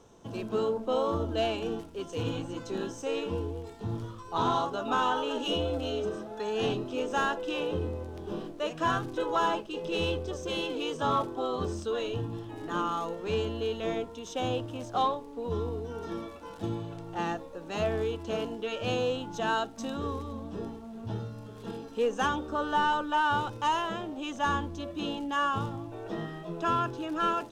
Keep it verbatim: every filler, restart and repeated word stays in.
It's easy to see. All the Malihinis think he's our king. They come to Waikiki to see his opu swing. Now Willie learned to shake his opu at the very tender age of two. His uncle Lau Lau and his auntie Pinau taught him how